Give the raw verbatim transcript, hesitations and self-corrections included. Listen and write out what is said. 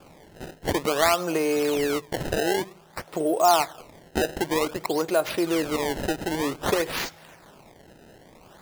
שגרם לתקרית פרועה, הייתי קוראת לה אפילו איזה סוג של היצף